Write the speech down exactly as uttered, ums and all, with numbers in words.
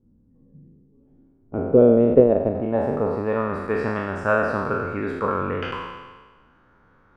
Actualmente en Argentina se considera una especie amenazada y son protegidos por la ley.